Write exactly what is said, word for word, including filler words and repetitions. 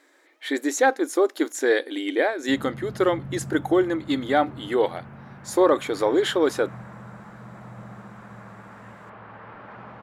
шістдесят відсотків це Ліля з її комп'ютером із прикольним ім'ям Йога. сорок, що залишилося,